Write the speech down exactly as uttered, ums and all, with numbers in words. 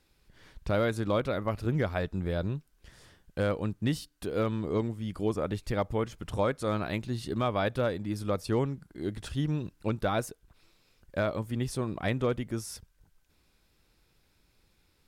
teilweise Leute einfach drin gehalten werden äh, und nicht ähm, irgendwie großartig therapeutisch betreut, sondern eigentlich immer weiter in die Isolation äh, getrieben. Und da ist äh, irgendwie nicht so ein eindeutiges